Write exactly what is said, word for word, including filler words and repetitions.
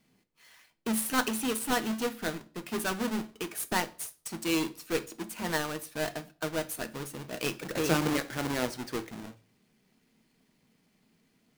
It's slightly, see, it's slightly different because I wouldn't expect to do for it to be ten hours for a, a website voiceover. It could be. So how many how many hours are we talking about?